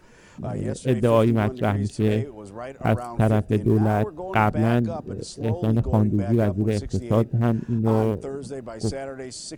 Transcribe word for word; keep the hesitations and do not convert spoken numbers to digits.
ادعایی مطرح میشه از طرف دولت. قبلا احسان خاندوزی وزیر اقتصاد هم این رو